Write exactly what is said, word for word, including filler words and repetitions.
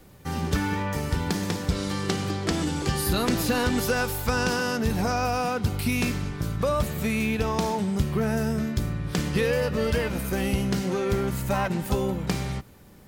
Sometimes I find it hard to keep both feet on the ground. Yeah, but everything worth fighting for